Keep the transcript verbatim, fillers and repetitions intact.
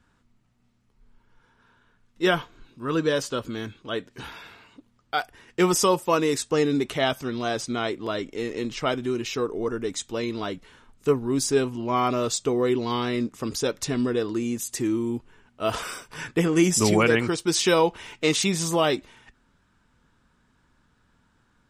Yeah, really bad stuff, man. Like, I, it was so funny explaining to Catherine last night, like, and, and try to do it in short order to explain, like, the Rusev Lana storyline from September that leads to, uh, that leads the to wedding. The Christmas show. And she's just like,